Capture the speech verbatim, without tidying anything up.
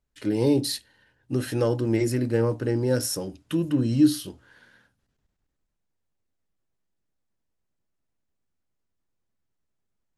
clientes, no final do mês ele ganha uma premiação. Tudo isso,